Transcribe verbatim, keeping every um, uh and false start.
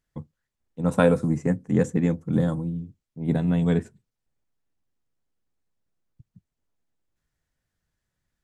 y no sabe lo suficiente, ya sería un problema muy, muy grande, a mi parecer.